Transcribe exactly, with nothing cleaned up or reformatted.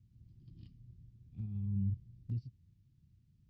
Um, this